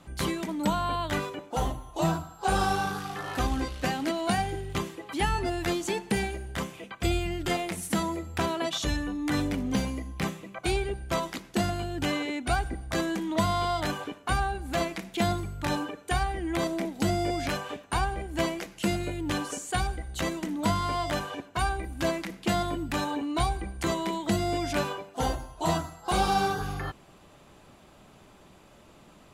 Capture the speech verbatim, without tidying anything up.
noire. Oh, oh, oh. Quand le Père Noël vient me visiter, il descend par la cheminée. Il porte des bottes noires avec un pantalon rouge, avec une ceinture noire, avec un beau manteau rouge. Oh, oh, oh.